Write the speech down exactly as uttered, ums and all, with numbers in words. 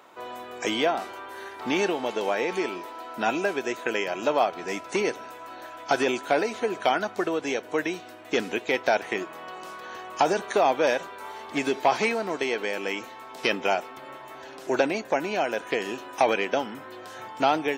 ஐயா, நீர் உமது வயலில் நல்ல விதைகளை அல்லவா விதைத்தீர், அதில் களைகள் காணப்படுவது எப்படி என்று கேட்டார்கள். அதற்கு அவர், இது பகைவனுடைய வேலை என்றார். உடனே பணியாளர்கள் அவரிடம், நாங்கள்